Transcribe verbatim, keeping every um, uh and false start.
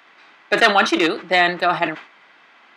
But then once you do, then go ahead and